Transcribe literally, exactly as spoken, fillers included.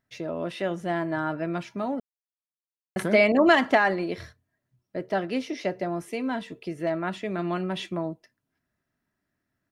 שאושר זה הנאה ומשמעות. אז תהנו מהתהליך, ותרגישו שאתם עושים משהו, כי זה משהו עם המון משמעות.